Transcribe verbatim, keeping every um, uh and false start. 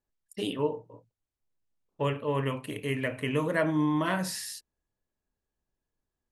Sí, o, o, o lo que, eh, la que logra más